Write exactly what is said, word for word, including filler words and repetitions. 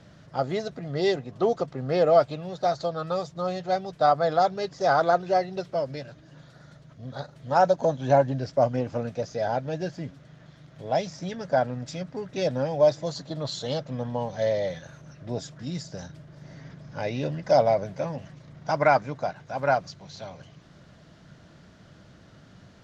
Avisa primeiro, educa primeiro, ó, aqui não estaciona não, senão a gente vai multar. Mas lá no meio de Cerrado, lá no Jardim das Palmeiras. Nada contra o Jardim das Palmeiras falando que é Cerrado, mas assim, lá em cima, cara, não tinha porquê não. Agora se fosse aqui no centro, numa, é, duas pistas, aí eu me calava. Então, tá bravo, viu, cara? Tá bravo esse pessoal aí.